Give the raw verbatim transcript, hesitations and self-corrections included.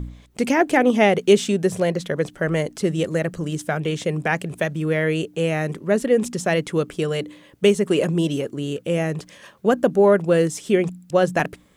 DeKalb County had issued this land disturbance permit to the Atlanta Police Foundation back in February, and residents decided to appeal it basically immediately. And what the board was hearing was that